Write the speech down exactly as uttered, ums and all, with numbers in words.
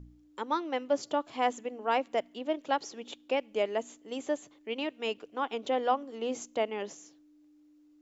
Among members, talk has been rife that even clubs which get their leases renewed may not enjoy long lease tenures.